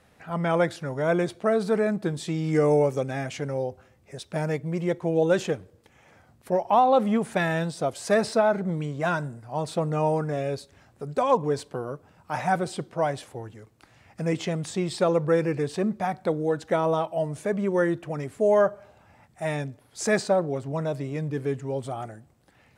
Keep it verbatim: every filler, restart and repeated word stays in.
I'm Alex Nogales, President and C E O of the National Hispanic Media Coalition. For all of you fans of Cesar Millan, also known as the Dog Whisperer, I have a surprise for you. N H M C celebrated its Impact Awards Gala on February twenty-fourth, and Cesar was one of the individuals honored.